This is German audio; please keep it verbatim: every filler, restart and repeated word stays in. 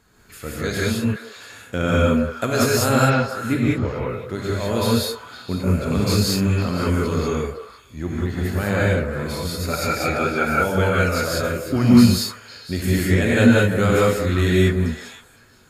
vergessen. Ähm, aber es war liebevoll, durchaus. Und ansonsten haben wir unsere jugendliche Freiheit, also der Vorwärtszeit, uns nicht viel verändern dürfen, leben.